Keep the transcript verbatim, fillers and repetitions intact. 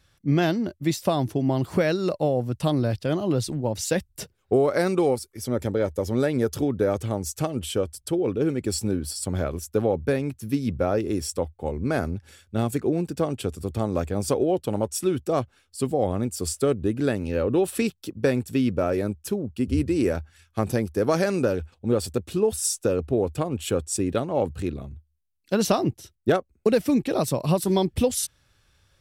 Men visst fan får man skäll av tandläkaren alldeles oavsett. Och ändå, som jag kan berätta, som länge trodde att hans tandkött tålde hur mycket snus som helst. Det var Bengt Wiberg i Stockholm. Men när han fick ont i tandköttet och tandläkaren sa åt honom att sluta, så var han inte så stöddig längre. Och då fick Bengt Wiberg en tokig idé. Han tänkte, vad händer om jag sätter plåster på tandköttsidan av prillan? Är det sant? Ja. Och det funkar alltså? Alltså man plåster...